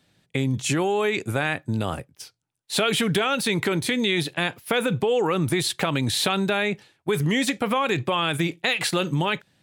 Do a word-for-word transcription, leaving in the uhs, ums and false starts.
Enjoy that night. Social dancing continues at Feathered Ballroom this coming Sunday with music provided by the excellent Mike